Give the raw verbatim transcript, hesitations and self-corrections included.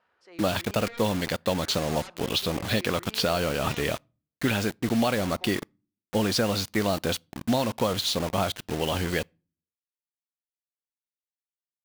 Mä ehkä tarvitsen tuohon, mikä Tomek sanoi loppuun, tuossa on henkilökohtaisen ajojahdin. Ja kyllähän se, niin kuin Marjamäki oli sellaisessa tilanteessa, Mauno Koivisto sanoi kahdeksankymmentäluvulla hyvin, että